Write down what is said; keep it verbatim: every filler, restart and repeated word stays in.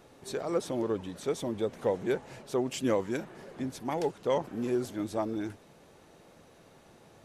Ale są rodzice, są dziadkowie, są uczniowie, więc mało kto nie jest związany